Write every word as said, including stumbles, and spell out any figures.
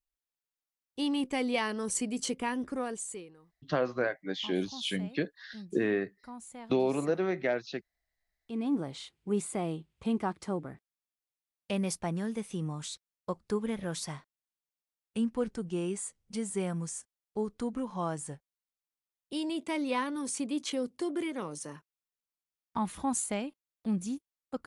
In italiano si dice cancro al seno. Bu tarzda yaklaşıyoruz çünkü. Ee, doğruları ve gerçek. In English, we say Pink October. En español decimos Octubre Rosa. Em português, dizemos Outubro Rosa. In italiano si dice Ottobre Rosa. En français, on dit